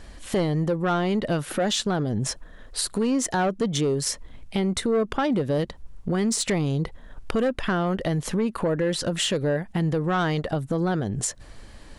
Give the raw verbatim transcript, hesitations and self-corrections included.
Thin the rind of fresh lemons, squeeze out the juice, and to a pint of it, when strained, put a pound and three quarters of sugar and the rind of the lemons.